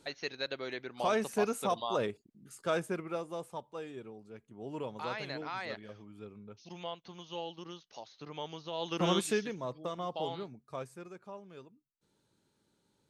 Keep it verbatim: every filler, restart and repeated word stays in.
Kayseri'de de böyle bir mantı Kayseri pastırma. Supply. Kayseri biraz daha supply yeri olacak gibi olur ama zaten aynen, yol güzergahı üzerinde. Kuru mantımızı alırız, pastırmamızı alırız. Sana bir şey diyeyim mi? Hatta ne yapalım biliyor musun? Kayseri'de kalmayalım.